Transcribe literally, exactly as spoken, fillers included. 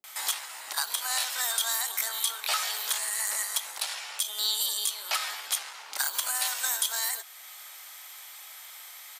அம்மாவை வாங்க